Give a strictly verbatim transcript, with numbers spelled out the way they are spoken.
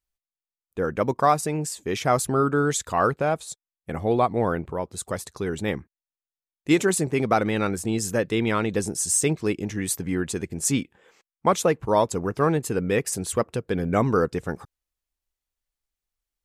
There are double crossings, fish house murders, car thefts, and a whole lot more in Peralta's quest to clear his name. The interesting thing about A Man on His Knees is that Damiani doesn't succinctly introduce the viewer to the conceit. Much like Peralta, we're thrown into the mix and swept up in a number of different